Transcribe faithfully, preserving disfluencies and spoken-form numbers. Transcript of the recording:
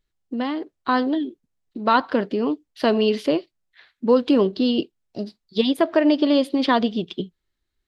मैं आज ना बात करती हूँ समीर से, बोलती हूँ कि यही सब करने के लिए इसने शादी की थी।